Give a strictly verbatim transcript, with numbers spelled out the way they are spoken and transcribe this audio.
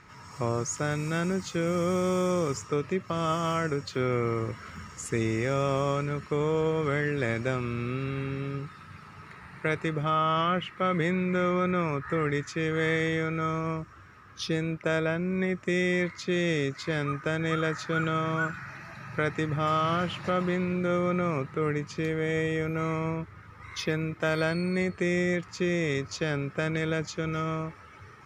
హోసన్ననుచు స్తుతి పాడుచు సియోనుకు వెళ్ళెదం. ప్రతి బాష్ప బిందువును తుడిచివేయును, చింతలన్నీ తీర్చి చెంత నిలచును. ప్రతి బాష్ప బిందువును తుడిచివేయును, చింతలన్నీ తీర్చి చెంత నిలచును.